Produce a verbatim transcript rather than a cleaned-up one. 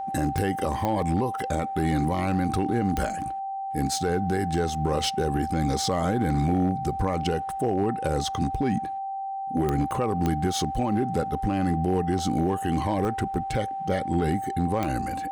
and take a hard look at the environmental impact. Instead, they just brushed everything aside and moved the project forward as complete. We're incredibly disappointed that the planning board isn't working harder to protect that lake environment.